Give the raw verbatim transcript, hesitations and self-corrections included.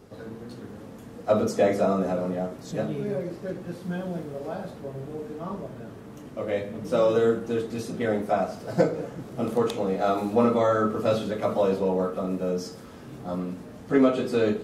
Up at Skaggs Island, they had one, yeah. yeah. They're dismantling the last one in Okinawa now. Okay, so they're they're disappearing fast, unfortunately. Um, one of our professors at Kapolei as well worked on those. Um, pretty much, it's a